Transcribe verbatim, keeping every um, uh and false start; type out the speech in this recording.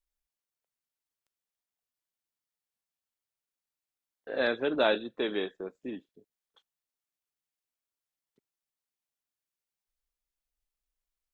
É verdade, T V, você assiste?